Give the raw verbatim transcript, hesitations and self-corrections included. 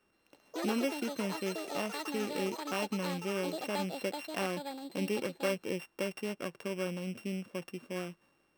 Number sequence is S two eight five nine zero seven six L and date of birth is thirtieth October nineteen forty-four.